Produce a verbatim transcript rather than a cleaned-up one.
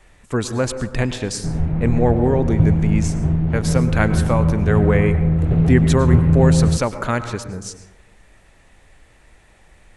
For as less pretentious and more worldly than these have sometimes felt in their way the absorbing force of self-consciousness,